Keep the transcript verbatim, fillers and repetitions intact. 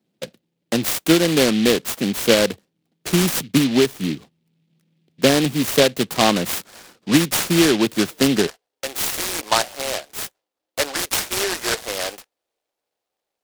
and stood in their midst and said, "Peace be with you." Then he said to Thomas, "Reach here with your finger